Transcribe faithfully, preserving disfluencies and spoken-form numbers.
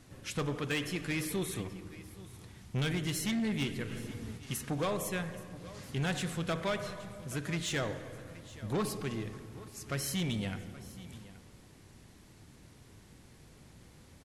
чтобы подойти к Иисусу, но, видя сильный ветер, испугался и, начав утопать, закричал: «Господи, спаси меня!»